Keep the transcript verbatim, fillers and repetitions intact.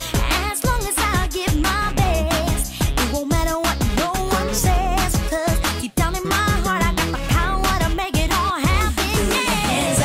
As long as I give my best, it won't matter what no one says, 'cause deep down in my heart I got the power to make it all happen. Yeah.